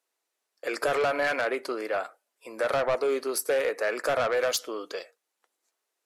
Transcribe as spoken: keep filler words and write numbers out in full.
Elkarlanean aritu dira, indarrak batu dituzte eta elkar aberastu dute.